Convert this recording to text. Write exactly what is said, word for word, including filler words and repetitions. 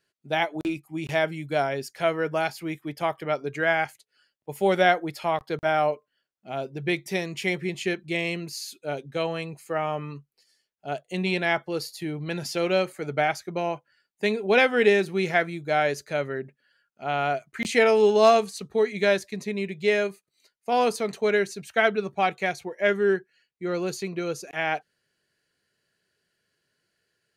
That week, we have you guys covered. Last week, we talked about the draft. Before that, we talked about uh, the Big Ten championship games uh, going from uh, Indianapolis to Minnesota for the basketball thing. Whatever it is, we have you guys covered. Uh, appreciate all the love, support you guys continue to give. Follow us on Twitter. Subscribe to the podcast wherever you are listening to us at.